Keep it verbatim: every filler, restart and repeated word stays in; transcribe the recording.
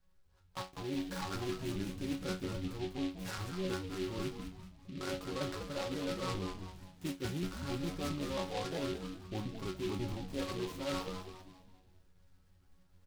कि कहीं खाने का मेरा ऑर्डर पूरी प्रतिबंध हो गया।